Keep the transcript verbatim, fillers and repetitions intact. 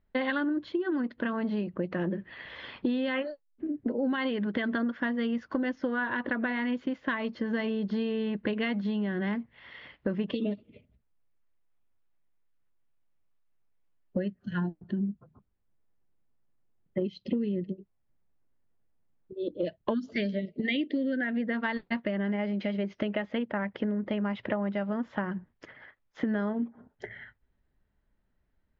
ela não tinha muito para onde ir, coitada. E aí o marido, tentando fazer isso, começou a, a trabalhar nesses sites aí de pegadinha, né? Eu vi que ele, coitado, destruído. E, é, ou seja, nem tudo na vida vale a pena, né? A gente às vezes tem que aceitar que não tem mais para onde avançar. Senão,